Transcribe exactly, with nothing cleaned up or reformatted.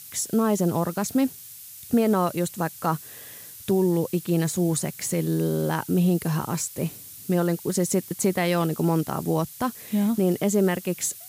naisen orgasmi. Mie en ole just vaikka tullut ikinä suuseksillä mihinköhän asti. Mie olin, siis sit, sitä ei ole niin montaa vuotta. Joo. Niin esimerkiksi